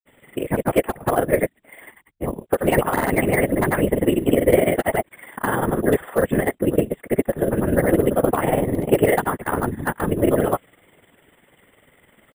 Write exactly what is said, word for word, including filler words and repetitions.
you know, talk to a couple others, you know, for me, I'm getting married, and I'm not used to be needed, but um, I'm really fortunate we made this good because of them, they're really legal to buy it, and get it on, um, we legal to